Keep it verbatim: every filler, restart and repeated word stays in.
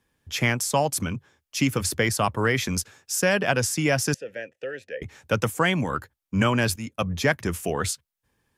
Chance Saltzman, chief of space operations, said at a C S I S event Thursday that the framework, known as the Objective Force,